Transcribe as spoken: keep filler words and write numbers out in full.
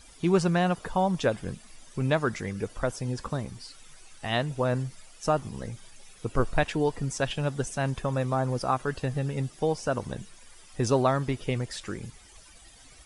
He was a man of calm judgment who never dreamed of pressing his claims, and when, suddenly, the perpetual concession of the San Tome mine was offered to him in full settlement, his alarm became extreme.